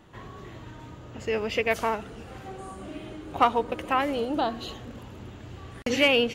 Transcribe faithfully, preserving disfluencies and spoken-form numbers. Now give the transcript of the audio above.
Assim, eu vou chegar com a, com a roupa que tá ali embaixo. Gente,